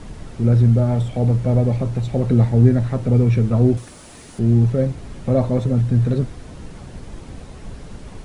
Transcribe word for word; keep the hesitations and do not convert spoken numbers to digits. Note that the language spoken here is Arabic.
ولازم بقى اصحابك بقى بدأوا، حتى اصحابك اللي حوالينك حتى بدأوا يشجعوك وفاهم. فلا خلاص، ما انت أنت لازم